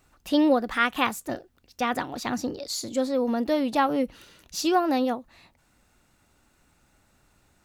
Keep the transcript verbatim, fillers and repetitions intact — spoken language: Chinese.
听我的 podcast 的家长，我相信也是，就是我们对于教育希望能有